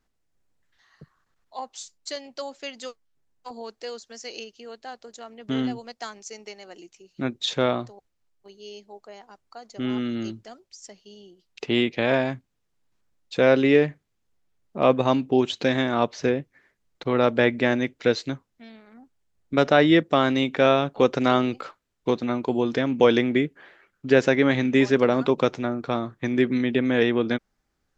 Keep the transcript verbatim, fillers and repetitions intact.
Option तो फिर जो होते उसमें से एक ही होता, तो जो हमने बोला हम्म। वो मैं तानसेन देने वाली थी। अच्छा। तो ये हो गया आपका जवाब हम्म। एकदम सही। ठीक है, चलिए अब हम पूछते हैं आपसे थोड़ा वैज्ञानिक प्रश्न। हम्म। बताइए पानी का ओके। क्वथनांक। क्वथनांक को बोलते हैं हम बॉइलिंग भी, जैसा कि मैं हिंदी से पढ़ा हूँ तो क्वथनांक, हाँ हिंदी मीडियम में यही बोलते हैं।